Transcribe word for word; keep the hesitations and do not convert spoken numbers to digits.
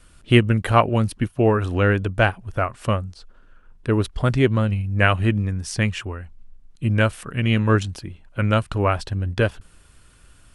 He had been caught once before as Larry the Bat without funds. There was plenty of money now hidden in the sanctuary. Enough for any emergency, enough to last him indefinitely.